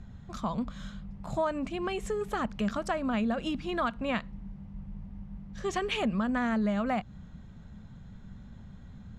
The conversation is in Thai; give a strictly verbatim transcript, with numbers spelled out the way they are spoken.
ของคนที่ไม่ซื่อสัตย์แกเข้าใจไหมแล้วอีพี่น็อตเนี่ยคือฉันเห็นมานานแล้วแหละ